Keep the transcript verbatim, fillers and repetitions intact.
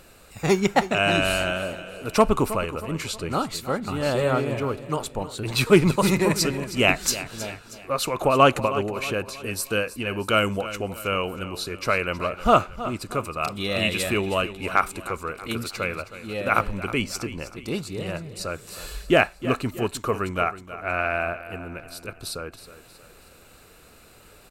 yeah. Uh, the tropical, tropical flavour, flavour, interesting. Nice, very nice. Yeah, yeah, yeah, I yeah. enjoyed. Not sponsored. Enjoyed, not sponsored yet. No. That's what I quite like about the Watershed is that, you know, we'll go and watch one film and then we'll see a trailer and be like, huh, we need to cover that. Yeah, and you just yeah, feel like you have to cover it because of the trailer. Yeah, that happened with The Beast, didn't it? It did, yeah. yeah. yeah. So, yeah, looking forward to covering that uh, in the next episode.